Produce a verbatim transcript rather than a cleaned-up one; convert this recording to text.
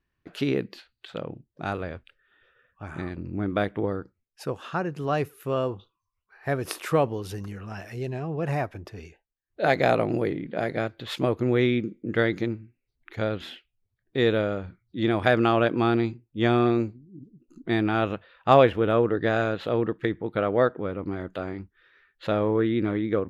kids, so I left wow. and went back to work. So how did life uh, have its troubles in your life? You know, what happened to you? I got on weed. I got to smoking weed and drinking because it, uh, you know, having all that money, young, and I was always with older guys, older people, because I worked with them and everything. So, you know, you go to